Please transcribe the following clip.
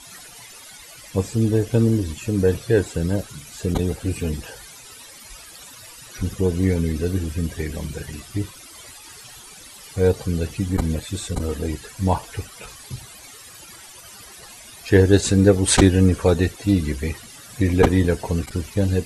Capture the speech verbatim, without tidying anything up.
Aslında Efendimiz için belki her sene sene yok hüzündü. Çünkü o bu yönüyle bir hüzün peygamberiydi. Hayatındaki gülmesi sınırlıydı, mahduttu. Çehresinde bu seyrin ifade ettiği gibi birileriyle konuşurken hep